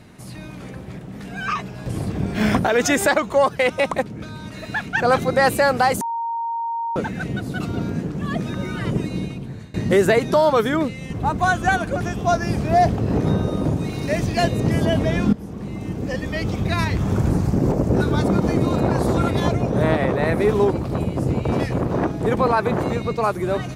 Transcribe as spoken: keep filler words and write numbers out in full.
A Letícia saiu correndo. Se ela pudesse andar esse... Esse aí toma, viu? Rapaziada, como vocês podem ver, esse jet ski ele é meio... ele meio que cai. Ainda mais quando tem duas pessoas na garupa. É, ele é meio louco. Vira pro outro lado, vira pro outro lado, Guidão.